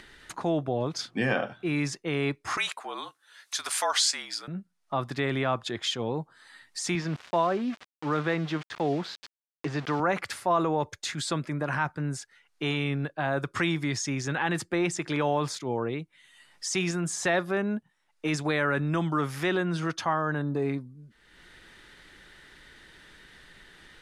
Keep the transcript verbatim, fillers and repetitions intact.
Cobalt yeah. is a prequel to the first season of the Daily Object show. Season five, Revenge of Toast, is a direct follow-up to something that happens in uh, the previous season, and it's basically all story. Season seven is where a number of villains return, and they